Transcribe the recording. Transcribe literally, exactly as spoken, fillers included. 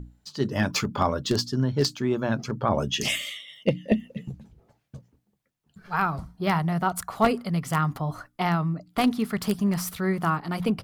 anthropologist in the history of anthropology. Wow. Yeah, no, that's quite an example. Um, thank you for taking us through that. And I think